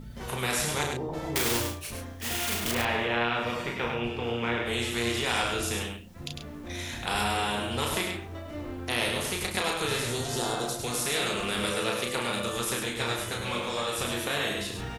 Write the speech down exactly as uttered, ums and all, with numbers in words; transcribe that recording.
Começa mais louco meu. E aí a água fica um tom mais meio esverdeado, assim. Ah, não fica. É, não fica aquela coisa esverdeada tipo oceano, né? Mas ela fica. Você vê que ela fica com uma coloração diferente.